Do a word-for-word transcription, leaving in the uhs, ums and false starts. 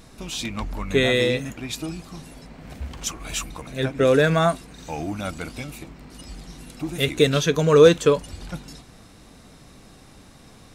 Sino con que el A D N prehistórico. Solo es un comentario. El problema o una advertencia. Es que no sé cómo lo he hecho.